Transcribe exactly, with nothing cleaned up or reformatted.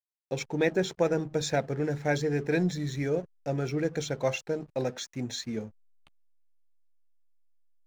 Els cometes poden passar per una fase de transició a mesura que s'acosten a l'extinció.